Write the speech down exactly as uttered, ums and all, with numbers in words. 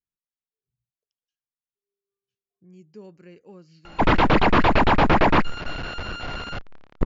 Недобрый отзыв